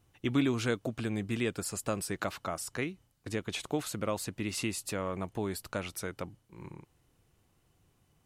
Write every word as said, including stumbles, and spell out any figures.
И были уже куплены билеты со станции Кавказской, где Кочетков собирался пересесть на поезд, кажется, это